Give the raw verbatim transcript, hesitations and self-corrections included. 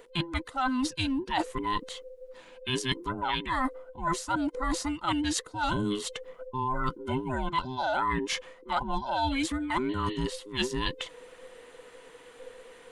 it becomes indefinite. Is it the writer, or some person undisclosed, or the world at large that will always remember this visit?